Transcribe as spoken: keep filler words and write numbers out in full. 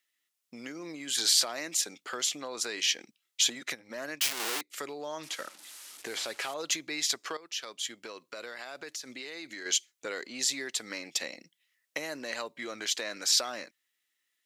Noom uses science and personalization, so you can manage your weight for the long term. Their psychology-based approach helps you build better habits and behaviors that are easier to maintain. And they help you understand the science.